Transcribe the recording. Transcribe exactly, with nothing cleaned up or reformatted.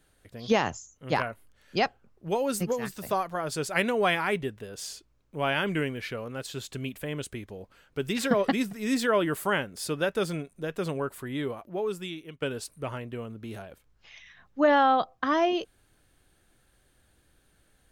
Yes. Okay. Yeah. Yep. What was exactly. what was the thought process? I know why I did this, why I'm doing the show, and that's just to meet famous people. But these are all these these are all your friends, so that doesn't that doesn't work for you. What was the impetus behind doing the Beehive? Well, I